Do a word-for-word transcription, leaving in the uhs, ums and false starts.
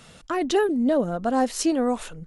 I don't know her, but I've seen her often.